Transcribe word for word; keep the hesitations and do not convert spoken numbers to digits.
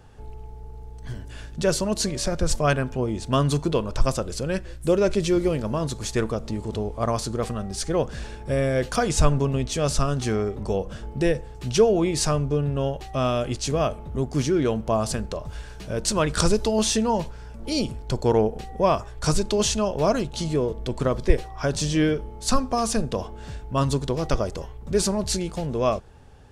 じゃあその次、satisfied employees、満足度の高さですよね。どれだけ従業員が満足しているかということを表すグラフなんですけど、えー、下位さんぶんのいちはさんじゅうごで、上位さんぶんのいちは ろくじゅうよんパーセント、えー、つまり風通しのいいところは風通しの悪い企業と比べて はちじゅうさんパーセント 満足度が高いと。でその次、今度は